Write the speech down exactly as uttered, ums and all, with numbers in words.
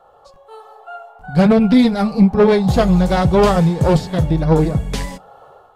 Ganon din ang impluwensyang nagagawa ni Oscar De La Hoya.